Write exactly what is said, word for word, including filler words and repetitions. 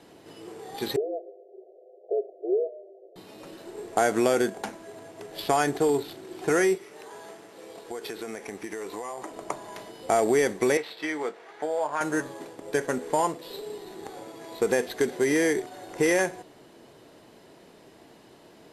Just here. I have loaded SignTools three, which is in the computer as well. Uh, we have blessed you with four hundred different fonts, so that's good for you. Here